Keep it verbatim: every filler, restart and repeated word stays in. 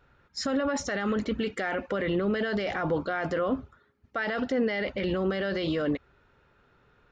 Solo bastará multiplicar por el número de Avogadro para obtener el número de iones.